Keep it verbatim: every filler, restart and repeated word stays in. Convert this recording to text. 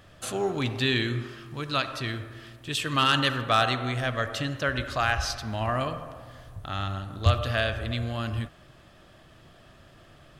Before we do, we'd like to just remind everybody we have our ten thirty class tomorrow. Uh, love to have anyone who